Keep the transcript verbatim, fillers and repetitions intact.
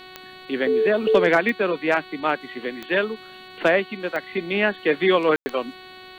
η Βενιζέλου. Στο μεγαλύτερο διάστημά της η Βενιζέλου θα έχει μεταξύ μίας και δύο λωρίδων.